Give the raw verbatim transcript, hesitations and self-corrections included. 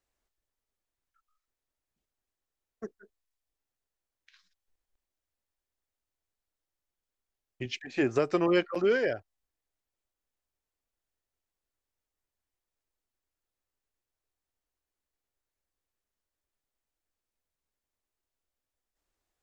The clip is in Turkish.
Hiçbir şey. Zaten o yakalıyor ya.